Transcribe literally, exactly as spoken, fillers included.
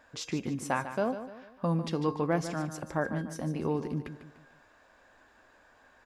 Street in Sackville, home to local restaurants, apartments, and the old imp